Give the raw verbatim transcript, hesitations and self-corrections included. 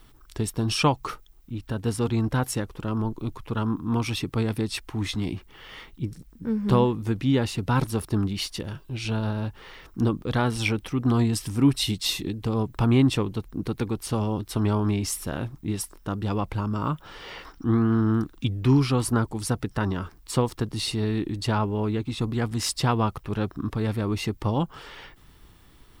to jest ten szok i ta dezorientacja, która, mo- która może się pojawiać później. I mhm. to wybija się bardzo w tym liście, że no raz, że trudno jest wrócić do pamięcią do, do tego, co, co miało miejsce. Jest ta biała plama mm, i dużo znaków zapytania, co wtedy się działo, jakieś objawy z ciała, które pojawiały się po.